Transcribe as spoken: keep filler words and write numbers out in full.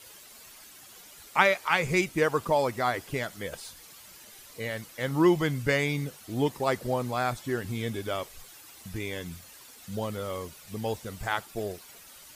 I I hate to ever call a guy a can't miss. And and Ruben Bain looked like one last year, and he ended up being one of the most impactful